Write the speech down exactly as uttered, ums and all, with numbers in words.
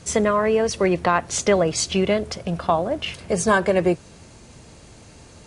scenarios where you've got still a student in college? It's not going to be